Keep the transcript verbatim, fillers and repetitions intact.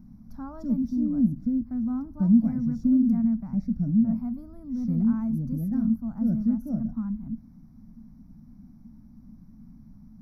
taller than he was, her long black hair rippling down her back, her heavily lidded eyes disdainful as they rested upon him.